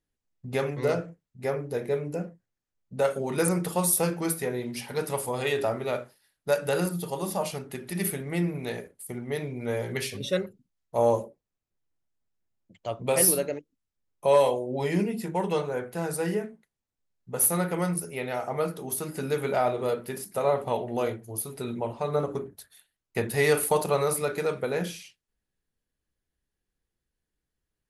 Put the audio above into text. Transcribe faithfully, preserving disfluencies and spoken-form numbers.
مم. جامده جامده جامده. ده ولازم تخلص سايد كويست، يعني مش حاجات رفاهيه تعملها، لا ده لازم تخلصها عشان تبتدي في المين في المين ميشن. ميشن. اه. طب حلو، ده بس جميل. اه، ويونيتي برضه انا لعبتها زيك، بس انا كمان ز- يعني عملت وصلت الليفل اعلى بقى، ابتديت العبها اونلاين، وصلت للمرحله اللي انا كنت، كانت هي في فتره نازله كده ببلاش.